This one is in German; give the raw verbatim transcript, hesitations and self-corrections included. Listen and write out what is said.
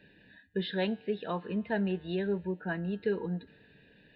beschränkt sich auf intermediäre Vulkanite und